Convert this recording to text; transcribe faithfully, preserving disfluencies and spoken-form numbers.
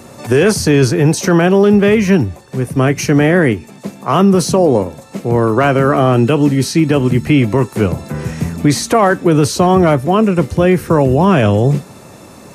This is Instrumental Invasion with Mike Chameri on the solo, or rather on W C W P Brookville. We start with a song I've wanted to play for a while,